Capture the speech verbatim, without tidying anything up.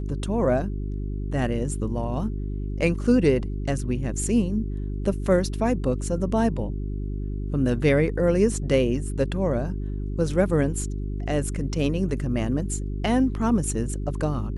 The Torah, that is, the law, included, as we have seen, the first five books of the Bible. From the very earliest days, the Torah was reverenced as containing the commandments and promises of God.